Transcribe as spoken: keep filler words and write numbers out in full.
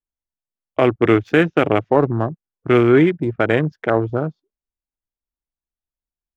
El procés de reforma produí diferents causes.